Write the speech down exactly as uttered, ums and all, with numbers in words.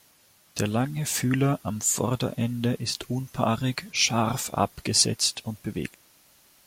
Der lange Fühler am Vorderende ist unpaarig, scharf abgesetzt und beweglich.